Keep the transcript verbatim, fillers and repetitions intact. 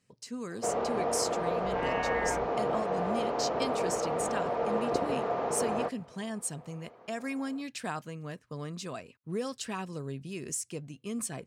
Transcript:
tours to extreme adventures, and all the niche, interesting stuff in between. So you can plan something that everyone you're traveling with will enjoy. Real traveler reviews give the insight